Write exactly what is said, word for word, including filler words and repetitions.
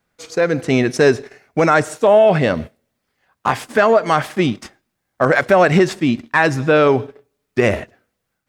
seventeen, it says, when I saw him, I fell at my feet, or I fell at his feet as though dead.